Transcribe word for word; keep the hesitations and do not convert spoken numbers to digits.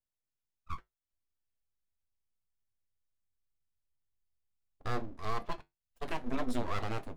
طب آه، فكرة بلوجز وإعلانات